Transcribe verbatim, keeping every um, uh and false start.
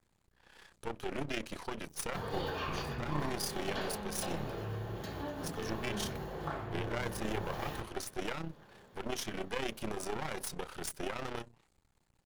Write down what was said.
Тобто люди, які ходять в церкву, не впевнені в своєму спасінні. Скажу більше, виявляється, є багато християн, верніше людей, які називають себе християнами,